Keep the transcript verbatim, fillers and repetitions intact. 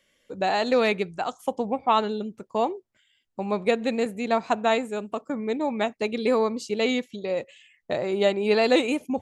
ده اقل واجب، ده اقصى طموحه عن الانتقام. هما بجد الناس دي لو حد عايز ينتقم منهم محتاج اللي هو مش يلاقي في ال- يعني يلاقي في